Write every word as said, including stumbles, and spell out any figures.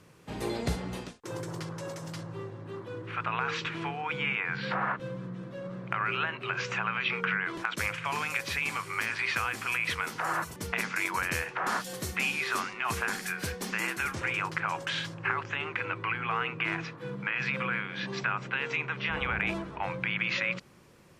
For the last four years, a relentless television crew has been following a team of Merseyside policemen everywhere. These are not actors, they're the real cops. How thin can the blue line get? Mersey Blues starts thirteenth of January on B B C.